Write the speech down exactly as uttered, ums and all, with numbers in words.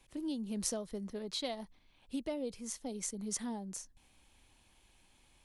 Flinging himself into a chair, he buried his face in his hands.